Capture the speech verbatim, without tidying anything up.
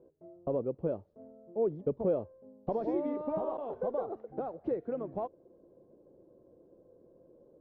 봐봐, 몇 퍼야? 어, 이 몇 퍼야? 봐봐, 십이 퍼! 봐봐, 봐봐. 야, 오케이. 그러면 과